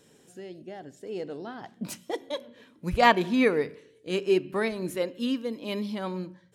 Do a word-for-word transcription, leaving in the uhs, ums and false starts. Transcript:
Say you got to say it a lot. We got to hear it. it. It brings, and even in him